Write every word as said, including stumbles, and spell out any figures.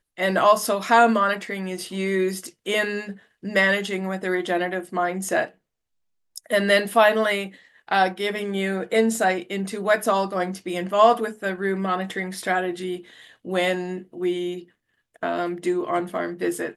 and also how monitoring is used in managing with a regenerative mindset. And then finally, uh, giving you insight into what's all going to be involved with the room monitoring strategy when we um, do on-farm visits.